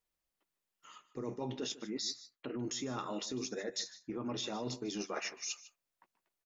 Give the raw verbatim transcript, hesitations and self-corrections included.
Però poc després renuncià als seus drets i va marxar als Països Baixos.